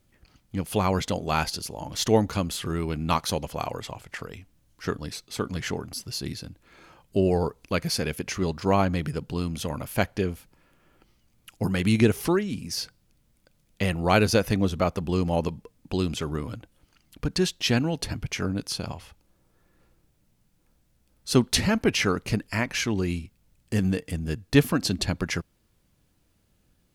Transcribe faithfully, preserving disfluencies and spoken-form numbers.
you know, flowers don't last as long. A storm comes through and knocks all the flowers off a tree. Certainly, certainly shortens the season. Or, like I said, if it's real dry, maybe the blooms aren't effective. Or maybe you get a freeze, and right as that thing was about to bloom, all the blooms are ruined. But just general temperature in itself. So temperature can actually, in the in the difference in temperature,